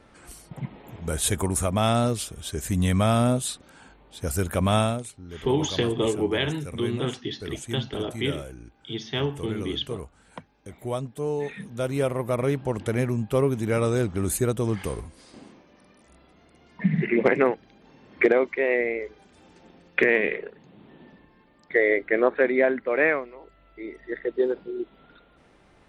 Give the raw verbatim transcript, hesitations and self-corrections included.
Se cruza más, se ciñe más, se acerca más... Fou seu del govern d'un dels districtes de l'Epir i seu d'un bisbe. ¿Cuánto daría Rocarrey por tener un toro que tirara de él, que lo hiciera todo el toro? Bueno, creo que que, que que no sería el toreo, ¿no? Y si es que tienes un,